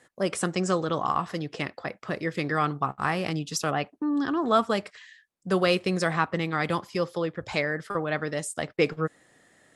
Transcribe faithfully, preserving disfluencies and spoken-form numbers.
like something's a little off and you can't quite put your finger on why. And you just are like, mm, I don't love like the way things are happening, or I don't feel fully prepared for whatever this like big